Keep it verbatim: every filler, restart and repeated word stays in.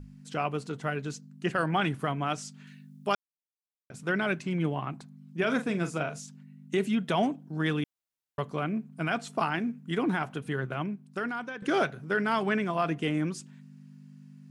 job is to try to just get our money from us. But they're not a team you want. The other thing is this. If you don't really Brooklyn, and that's fine, you don't have to fear them. They're not that good. They're not winning a lot of games.